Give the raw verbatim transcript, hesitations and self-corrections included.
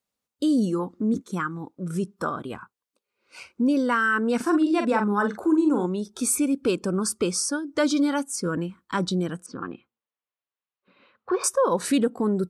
Io mi chiamo Vittoria. Nella mia famiglia abbiamo alcuni nomi che si ripetono spesso da generazione a generazione. Questo filo conduttore